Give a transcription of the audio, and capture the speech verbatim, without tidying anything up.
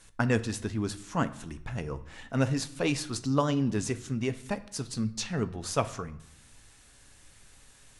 I noticed that he was frightfully pale, and that his face was lined as if from the effects of some terrible suffering.